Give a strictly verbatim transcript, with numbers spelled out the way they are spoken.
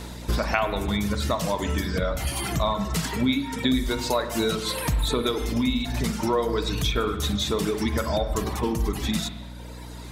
to Halloween. That's not why we do that. Um, we do events like this so that we can grow as a church and so that we can offer the hope of Jesus.